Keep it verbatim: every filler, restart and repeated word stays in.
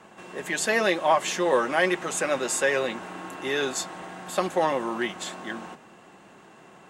If you're sailing offshore, ninety percent of the sailing is some form of a reach. You're